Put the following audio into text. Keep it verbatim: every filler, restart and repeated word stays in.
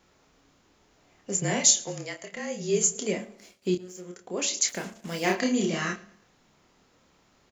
Знаешь, у меня такая есть ли. Ее зовут кошечка моя Камиля.